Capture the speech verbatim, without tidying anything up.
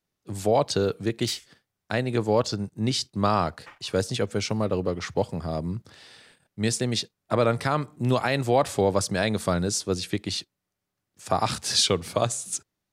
Worte, wirklich einige Worte nicht mag. Ich weiß nicht, ob wir schon mal darüber gesprochen haben. Mir ist nämlich, aber dann kam nur ein Wort vor, was mir eingefallen ist, was ich wirklich verachte schon fast.